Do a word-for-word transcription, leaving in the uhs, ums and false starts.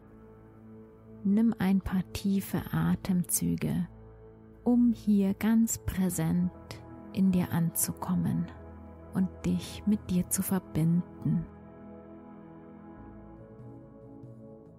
Nimm ein paar tiefe Atemzüge, um hier ganz präsent in dir anzukommen und dich mit dir zu verbinden.